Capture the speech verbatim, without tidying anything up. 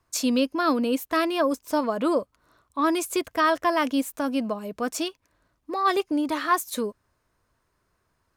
छिमेकमा हुने स्थानीय उत्सवहरू अनिश्चितकालका लागि स्थगित भएपछि म अलिक निराश छु।